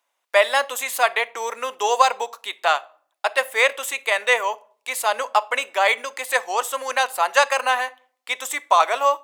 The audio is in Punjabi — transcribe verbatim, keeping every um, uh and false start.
ਪਹਿਲਾਂ ਤੁਸੀਂ ਸਾਡੇ ਟੂਰ ਨੂੰ ਦੋ ਵਾਰ ਬੁੱਕ ਕੀਤਾ ਅਤੇ ਫਿਰ ਤੁਸੀਂ ਕਹਿੰਦੇ ਹੋ ਕਿ ਸਾਨੂੰ ਆਪਣੀ ਗਾਈਡ ਨੂੰ ਕਿਸੇ ਹੋਰ ਸਮੂਹ ਨਾਲ ਸਾਂਝਾ ਕਰਨਾ ਹੈ। ਕੀ ਤੁਸੀਂ ਪਾਗਲ ਹੋ?